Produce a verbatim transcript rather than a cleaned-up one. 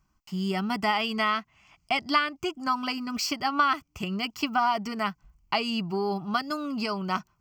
ꯍꯤ ꯑꯃꯗ ꯑꯩꯅ ꯑꯦꯠꯂꯥꯟꯇꯤꯛ ꯅꯣꯡꯂꯩ ꯅꯨꯡꯁꯤꯠ ꯑꯃ ꯊꯦꯡꯅꯈꯤꯕ ꯑꯗꯨꯅ ꯑꯩꯕꯨ ꯃꯅꯨꯡ ꯌꯧꯅ